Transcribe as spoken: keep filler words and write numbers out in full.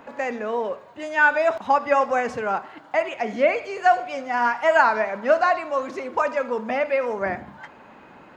တဲ့လို့ပညာပေးဟောပြောပွဲဆိုတော့အဲ့ဒီအရေးကြီးဆုံးပညာအဲ့ဒါပဲအမျိုးသားဒီမိုကရေစီဖွဲ့ချုပ်ကိုမဲပေးဖို့ပဲ